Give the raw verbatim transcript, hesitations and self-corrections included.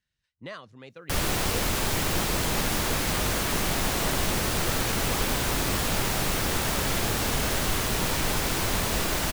Now through May thirtieth.